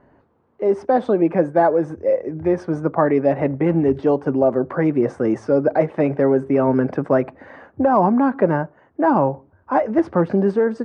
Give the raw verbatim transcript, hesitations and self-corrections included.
Especially because that was this was the party that had been the jilted lover previously. So I think there was the element of like, no, I'm not gonna. No, I, this person deserves a